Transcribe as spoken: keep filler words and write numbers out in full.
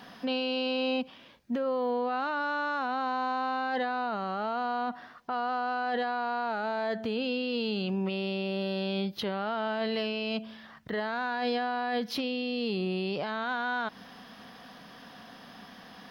ने दुआरा आरती में चले राया छी आ